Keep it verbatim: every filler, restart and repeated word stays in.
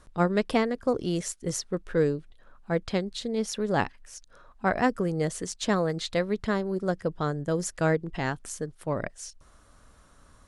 Our mechanical ease is reproved, our tension is relaxed, our ugliness is challenged every time we look upon those garden paths and forests.